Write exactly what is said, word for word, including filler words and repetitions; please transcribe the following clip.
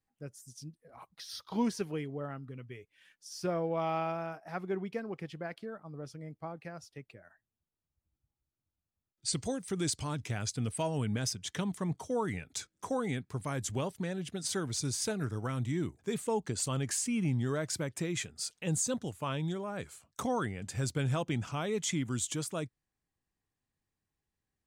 That's, that's exclusively where I'm going to be. So uh, have a good weekend. We'll catch you back here on the Wrestling Inc podcast. Take care. Support for this podcast and the following message come from Corient. Corient provides wealth management services centered around you. They focus on exceeding your expectations and simplifying your life. Corient has been helping high achievers just like